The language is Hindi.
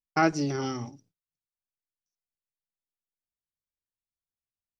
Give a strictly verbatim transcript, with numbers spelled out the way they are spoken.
हाँ जी हाँ।